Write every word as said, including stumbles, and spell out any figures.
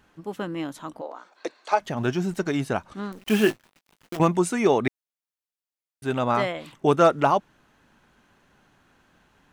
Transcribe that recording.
部分没有超过啊。欸、他讲的就是这个意思啦。嗯，就是我们不是有知道吗？对，我的老